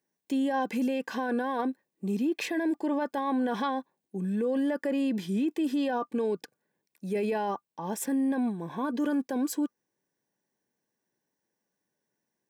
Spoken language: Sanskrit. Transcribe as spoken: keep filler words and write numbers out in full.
वित्तीयाभिलेखानां निरीक्षणं कुर्वतां नः उल्लोलकरी भीतिः आप्नोत्, यया आसन्नं महादुरन्तं सूचयति।